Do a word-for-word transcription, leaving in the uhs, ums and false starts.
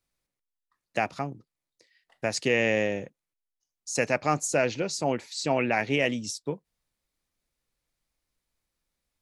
d'apprendre. Parce que cet apprentissage-là, si on si on ne la réalise pas,